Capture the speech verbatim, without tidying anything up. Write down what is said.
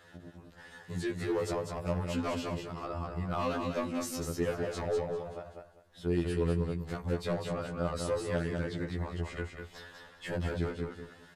你知不知我早早我知道是你拿的，你拿了你当他死了，别人还找我麻烦，所以说你赶快交出来，那索尼娅也在这个地方就是劝他就就